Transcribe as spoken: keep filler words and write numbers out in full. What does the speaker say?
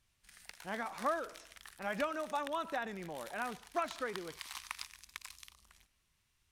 And I got hurt. And I don't know if I want that anymore. And I was frustrated with it.